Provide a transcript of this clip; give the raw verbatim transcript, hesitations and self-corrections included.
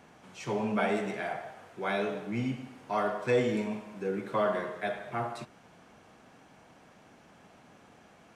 shown by the app while we are playing the recorder at particular